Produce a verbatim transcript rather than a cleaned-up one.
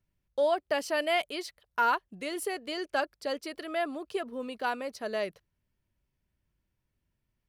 ओ टशन ए इश्क आ दिल से दिल तक चलचित्रमे मुख्य भूमिकामे छलथि।